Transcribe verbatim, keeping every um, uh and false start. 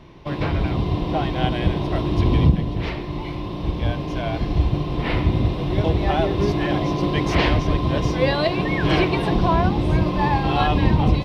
Or, I don't know. Probably not. It's hardly took any pictures. We got uh, a whole pile of snails. Some big snails like this. Really? Yeah. Did you get some corals? Um,